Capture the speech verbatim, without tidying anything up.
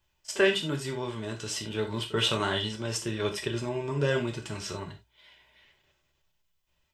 bastante no desenvolvimento, assim, de alguns personagens, mas teve outros que eles não, não deram muita atenção, né?